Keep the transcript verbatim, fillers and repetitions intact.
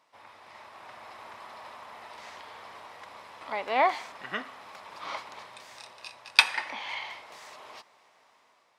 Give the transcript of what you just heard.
Right there? Mm-hmm.